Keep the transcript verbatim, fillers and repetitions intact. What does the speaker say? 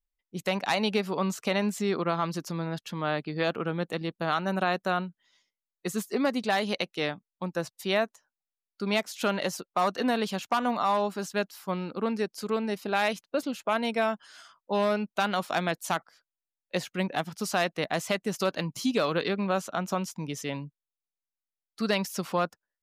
Ich denke, einige von uns kennen sie oder haben sie zumindest schon mal gehört oder miterlebt bei anderen Reitern. Es ist immer die gleiche Ecke und das Pferd, du merkst schon, es baut innerliche Spannung auf, es wird von Runde zu Runde vielleicht ein bisschen spanniger und dann auf einmal zack, es springt einfach zur Seite, als hätte es dort einen Tiger oder irgendwas ansonsten gesehen. Du denkst sofort,